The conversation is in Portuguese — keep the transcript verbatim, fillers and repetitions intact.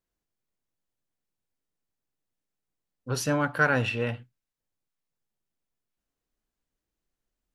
Você é um acarajé.